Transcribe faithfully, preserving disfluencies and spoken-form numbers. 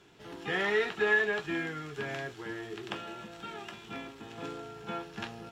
Chasing a Jew that way.